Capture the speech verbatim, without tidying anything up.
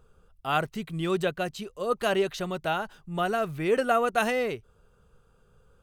आर्थिक नियोजकाची अकार्यक्षमता मला वेड लावत आहे.